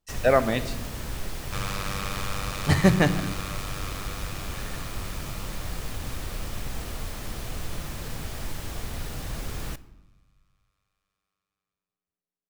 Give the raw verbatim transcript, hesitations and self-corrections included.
Sinceramente.